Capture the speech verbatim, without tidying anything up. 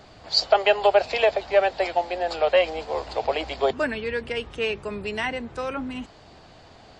Se están viendo perfiles efectivamente que combinen lo técnico, lo político. Bueno, yo creo que hay que combinar en todos los ministerios.